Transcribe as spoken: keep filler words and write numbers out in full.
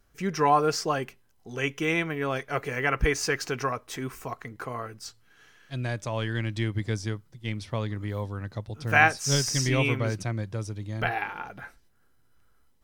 If you draw this like late game and you're like, okay, I got to pay six to draw two fucking cards. And that's all you're going to do because the game's probably going to be over in a couple turns. That so it's going to be over by the time it does it again. Bad.